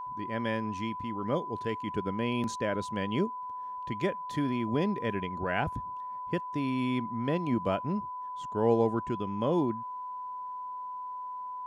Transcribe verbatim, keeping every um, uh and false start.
The M N G P remote will take you to the main status menu. To get to the wind editing graph, hit the menu button, scroll over to the mode,